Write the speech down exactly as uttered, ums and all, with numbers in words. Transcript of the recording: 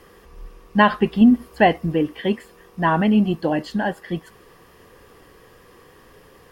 Nach Beginn des Zweiten Weltkriegs nahmen ihn die Deutschen als Kriegsgefangenen mit.